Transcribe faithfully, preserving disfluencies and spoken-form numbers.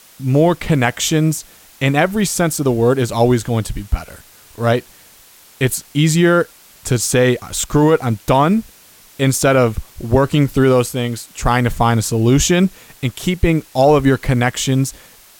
more connections in every sense of the word is always going to be better, right? It's easier to say, screw it, I'm done, instead of working through those things, trying to find a solution, and keeping all of your connections